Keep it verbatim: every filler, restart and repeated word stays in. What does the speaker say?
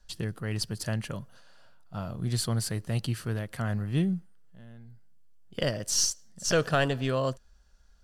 their greatest potential. Uh, we just want to say thank you for that kind review. And yeah, it's so kind of you all.